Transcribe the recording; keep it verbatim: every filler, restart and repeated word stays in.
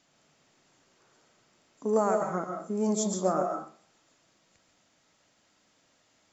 ларго винч два